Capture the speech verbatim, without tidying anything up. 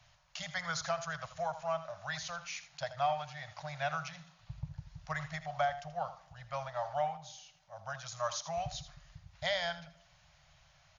keeping this country at the forefront of research, technology, and clean energy, putting people back to work, rebuilding our roads, our bridges, and our schools, and